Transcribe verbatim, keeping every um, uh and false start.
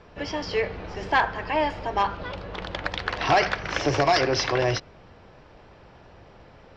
副車主、須佐孝康様。はい、須佐様よろしくお願いします。